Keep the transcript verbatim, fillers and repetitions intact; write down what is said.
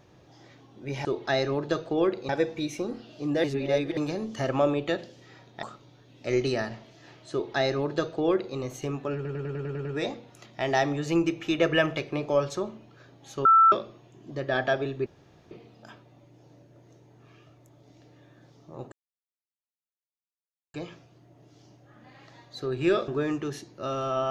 we have, so I wrote the code. I have a P C in that is reading a thermometer and L D R. So I wrote the code in a simple way, and I am using the P W M technique also. So the data will be okay. Okay. So here I'm going to uh,